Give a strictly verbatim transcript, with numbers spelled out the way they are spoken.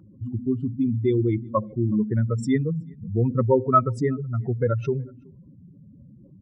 por su team de hoy para lo que están haciendo, buen trabajo que están haciendo, la cooperación.